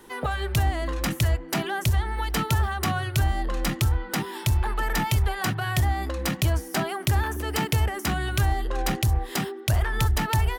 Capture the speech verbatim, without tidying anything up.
Volver, sé que lo hacemos y tú vas a volver. Un perreíto en la pared. Yo soy un caso que hay que resolver, pero no te vayas